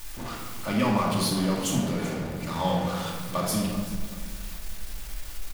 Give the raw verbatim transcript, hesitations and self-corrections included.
啊，要么就是要住的人，然后把自己